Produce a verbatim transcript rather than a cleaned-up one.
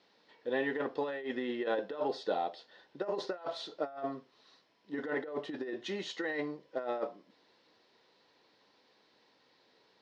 And then you're going to play the uh, double stops. Double stops, um, you're going to go to the G string, uh,